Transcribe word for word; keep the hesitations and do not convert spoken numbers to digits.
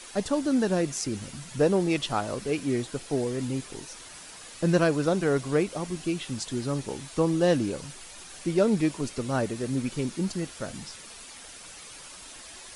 I told him that I had seen him, then only a child, eight years before in Naples, and that I was under great obligations to his uncle, Don Lelio. The young duke was delighted, and we became intimate friends.